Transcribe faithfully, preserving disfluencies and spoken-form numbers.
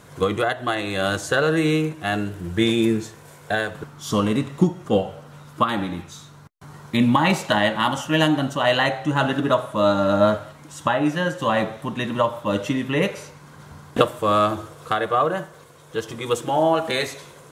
Going to add my uh, celery and beans. So let it cook for five minutes. In my style, I'm a Sri Lankan, so I like to have a little bit of uh, spices. So I put a little bit of uh, chili flakes, a bit of uh, curry powder, just to give a small taste.